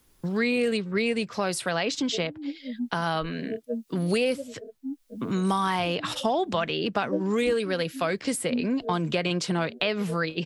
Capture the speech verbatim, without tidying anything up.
really, really close relationship um, with my whole body, but really, really focusing on getting to know every